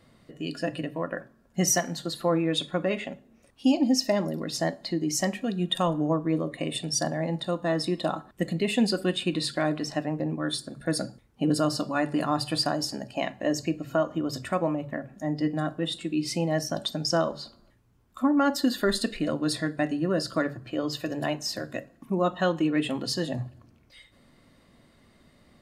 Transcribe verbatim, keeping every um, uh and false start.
the executive order. His sentence was four years of probation. He and his family were sent to the Central Utah War Relocation Center in Topaz, Utah, the conditions of which he described as having been worse than prison. He was also widely ostracized in the camp, as people felt he was a troublemaker and did not wish to be seen as such themselves. Korematsu's first appeal was heard by the U S Court of Appeals for the Ninth Circuit, who upheld the original decision.